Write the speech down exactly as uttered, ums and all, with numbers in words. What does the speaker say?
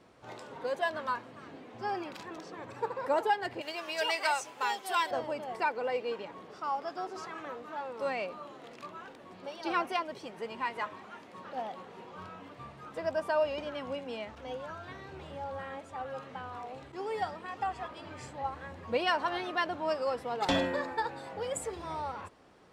隔钻的吗？这个你看不上。隔钻的肯定就没有那个满钻的会价格那个一点。好的都是镶满钻了。对。没有。就像这样的品质，你看一下。对。这个都稍微有一点点微绵。没有啦，没有啦，小笼包。如果有的话，到时候给你说啊。没有，他们一般都不会给我说的。为什么？